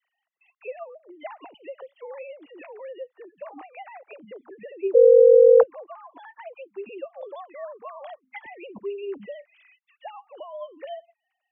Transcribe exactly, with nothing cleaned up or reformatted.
You know, that's the story is to know where this is going, and I think this is going to be difficult. I think we need to hold on to our bullets, and I think we need to stop all of this.